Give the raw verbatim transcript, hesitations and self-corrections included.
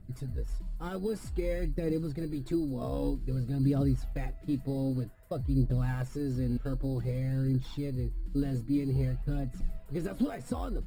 to this. I was scared that it was gonna be too woke. There was gonna be all these fat people with fucking glasses and purple hair and shit and lesbian haircuts, because that's what I saw in the